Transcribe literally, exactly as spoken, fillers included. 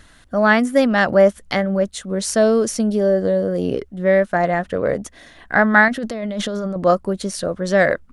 The lines they met with, and which were so singularly verified afterwards, are marked with their initials in the book, which is still preserved.